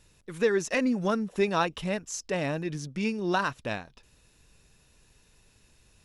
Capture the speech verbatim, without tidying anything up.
If there is any one thing I can't stand, it is being laughed at.